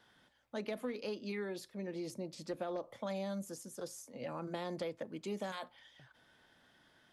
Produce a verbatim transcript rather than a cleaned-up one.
Like every eight years, communities need to develop plans. This is a, you know, a mandate that we do that.